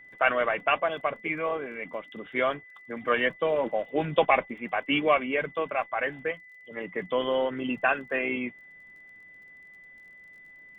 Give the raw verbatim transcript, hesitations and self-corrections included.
esta nueva etapa en el partido de, de construcción de un proyecto conjunto, participativo, abierto, transparente, en el que todo militante y